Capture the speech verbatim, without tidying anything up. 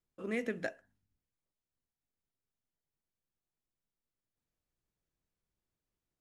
اغنيه تبدا.